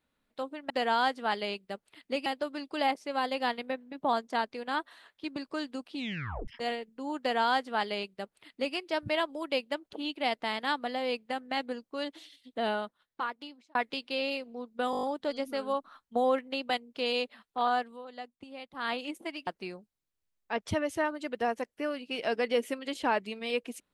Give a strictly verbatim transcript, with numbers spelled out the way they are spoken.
तो फिर मैं दराज वाले एकदम। लेकिन मैं तो बिल्कुल ऐसे वाले गाने में भी पहुंच जाती हूँ ना कि बिल्कुल दुखी, दर, दूर दराज वाले एकदम। लेकिन जब मेरा मूड एकदम ठीक रहता है ना, मतलब एकदम मैं बिल्कुल आ, पार्टी शार्टी के मूड में हूँ, तो जैसे हम्म। वो मोरनी बन के और वो लगती है ठाई, इस तरीके आती हूँ। अच्छा, वैसे आप मुझे बता सकते हो कि अगर जैसे मुझे शादी में या किसी